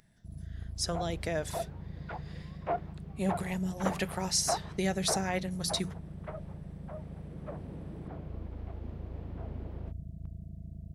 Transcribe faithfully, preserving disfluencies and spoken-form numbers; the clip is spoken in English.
So, like, if, you know, Grandma lived across the other side and was too...